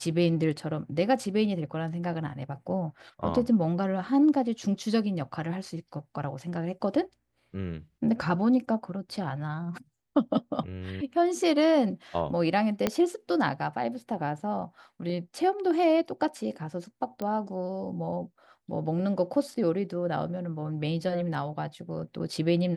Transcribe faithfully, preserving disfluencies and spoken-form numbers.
지배인들처럼 내가 지배인이 될 거라는 생각은 안 해봤고 어, 어쨌든 뭔가를 한 가지 중추적인 역할을 할 수 있을 거라고 생각을 했거든. 음, 근데 가보니까 그렇지 않아. 음, 현실은 어, 뭐 일 학년 때 실습도 나가, 파이브스타 가서 우리 체험도 해. 똑같이 가서 숙박도 하고 뭐 뭐 먹는 거 코스 요리도 나오면은 뭐 매니저님 나오가지고 또 지배님